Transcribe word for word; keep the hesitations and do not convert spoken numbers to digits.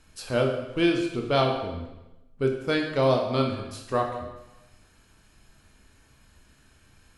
had whizzed about him, but thank God none had struck him.